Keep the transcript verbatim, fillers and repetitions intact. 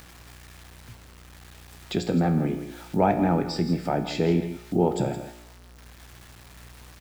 Just a memory. Right now it signified shade, water.